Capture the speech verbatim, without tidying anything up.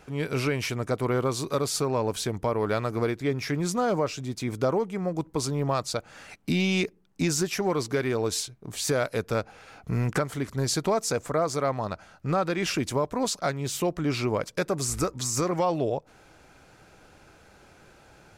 Женщина, которая раз, рассылала всем пароли, она говорит, я ничего не знаю, ваши дети в дороге могут позаниматься. И из-за чего разгорелась вся эта конфликтная ситуация? Фраза Романа. Надо решить вопрос, а не сопли жевать. Это взорвало